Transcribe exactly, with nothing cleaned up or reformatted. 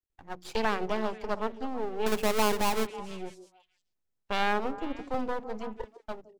هتشير عندها وكده برضه، وهي ما شاء الله عندها عدد كبير، فممكن تكون برضه دي النقطة